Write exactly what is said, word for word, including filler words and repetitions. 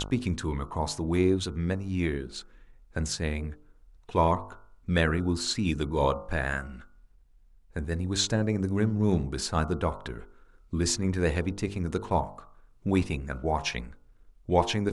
speaking to him across the waves of many years, and saying, "Clark, Mary will see the god Pan." And then he was standing in the grim room beside the doctor, listening to the heavy ticking of the clock, waiting and watching, watching the